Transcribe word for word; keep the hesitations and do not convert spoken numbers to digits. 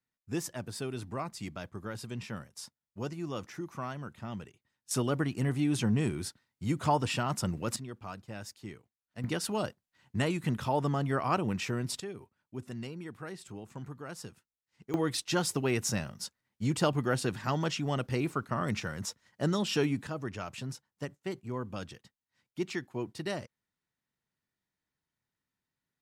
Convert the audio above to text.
This episode is brought to you by Progressive Insurance. Whether you love true crime or comedy, celebrity interviews or news, you call the shots on what's in your podcast queue. And guess what? Now you can call them on your auto insurance too, with the Name Your Price tool from Progressive. It works just the way it sounds. You tell Progressive how much you want to pay for car insurance, and they'll show you coverage options that fit your budget. Get your quote today.